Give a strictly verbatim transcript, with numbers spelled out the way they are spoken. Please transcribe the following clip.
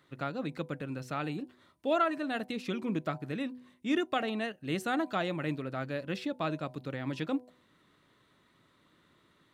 வைக்கப்பட்டிருந்த சாலையில் போராளிகள் நடத்திய ஷெல் குண்டு தாக்குதலில் இரு படையினர் லேசான காயம் அடைந்துள்ளதாக ரஷ்ய பாதுகாப்புத்துறை அமைச்சகம்